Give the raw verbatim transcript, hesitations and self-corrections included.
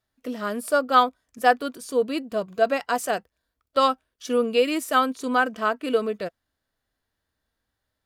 एक ल्हानसो गांव जातूंत सोबीत धबधबे आसात तो शृंगेरी सावन सुमार धा किलोमीटर.